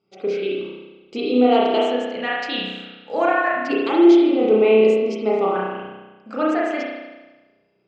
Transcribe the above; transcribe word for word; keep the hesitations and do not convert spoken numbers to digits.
geschrieben. Die E-Mail-Adresse ist inaktiv oder die angeschriebene Domain ist nicht mehr vorhanden. Grundsätzlich